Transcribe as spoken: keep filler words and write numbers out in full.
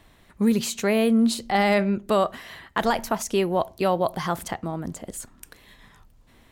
really strange. Um, but I'd like to ask you what your what the health tech moment is.